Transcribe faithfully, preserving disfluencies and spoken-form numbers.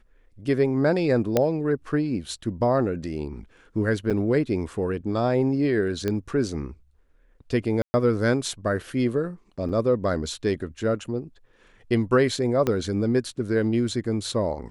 giving many and long reprieves to Barnardine, who has been waiting for it nine years in prison, taking another thence by fever, another by mistake of judgment, embracing others in the midst of their music and song.